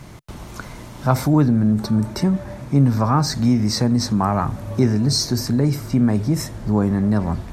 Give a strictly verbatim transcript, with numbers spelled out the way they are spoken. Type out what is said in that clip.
Ɣef wudem n tmetti i nebɣa seg yidisan-is merra, idles tutlayt timagit d wayen-nniḍen.